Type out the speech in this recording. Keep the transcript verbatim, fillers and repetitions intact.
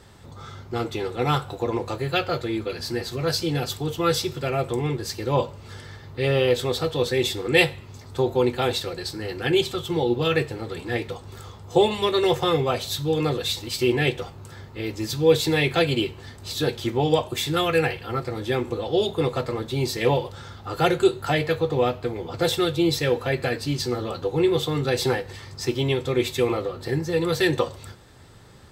なんていうのかな、心のかけ方というかですね、素晴らしいな、スポーツマンシップだなと思うんですけど、えー、その佐藤選手のね、投稿に関してはですね、何一つも奪われてなどいないと。本物のファンは失望など し, していないと。えー、絶望しない限り、実は希望は失われない。あなたのジャンプが多くの方の人生を明るく変えたことはあっても、私の人生を変えた事実などはどこにも存在しない。責任を取る必要などは全然ありませんと。